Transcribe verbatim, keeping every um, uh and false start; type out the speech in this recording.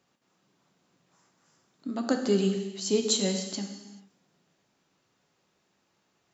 богатыри все части